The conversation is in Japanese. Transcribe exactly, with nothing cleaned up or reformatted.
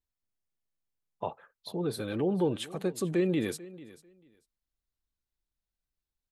あ、そうですよね。ロンドン地下鉄便利です。